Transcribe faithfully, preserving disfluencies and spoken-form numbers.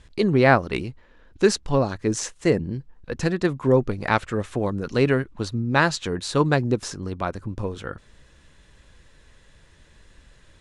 In reality, this Polak is thin, a tentative groping after a form that later was mastered so magnificently by the composer.